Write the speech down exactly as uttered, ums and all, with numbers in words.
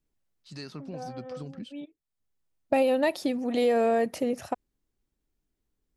qui d'un seul coup on faisait de Bah, plus en plus. oui. Bah, il y en a qui voulaient euh, télétravailler.